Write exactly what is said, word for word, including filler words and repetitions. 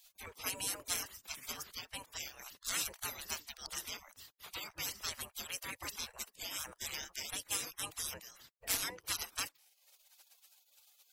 From premium gas to self-tapping power and irresistible desserts, start by saving thirty-three percent with jam on organic gas and candles. And get a